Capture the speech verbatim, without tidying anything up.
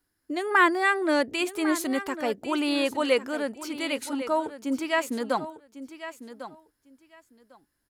नों मानो आंनो डेस्टिनेशननि थाखाय गले गले गोरोन्थि डिरेक्सनखौ दिन्थिगासिनो दं?